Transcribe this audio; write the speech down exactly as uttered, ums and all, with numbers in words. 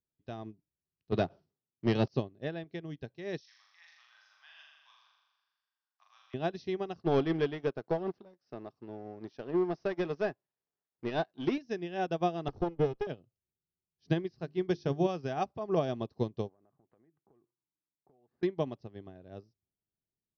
איתם, תודה, מרצון, אלא אם כן הוא יתעקש. נראה לי שאם אנחנו עולים לליגת הקורנפלקס, אנחנו נשארים עם הסגל הזה. נראה, לי זה נראה הדבר הנכון ביותר. שני משחקים בשבוע זה אף פעם לא היה מתכון טוב. אנחנו תמיד קורסים במצבים האלה, אז